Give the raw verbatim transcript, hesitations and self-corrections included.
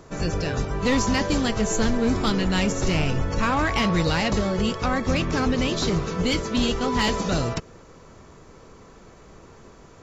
system. There's nothing like a sunroof on a nice day. Power and reliability are a great combination. This vehicle has both.